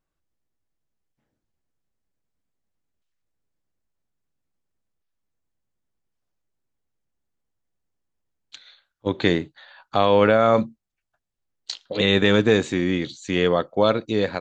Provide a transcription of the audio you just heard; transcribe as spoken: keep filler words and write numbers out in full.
Ok, ahora eh, debes de decidir si evacuar y dejar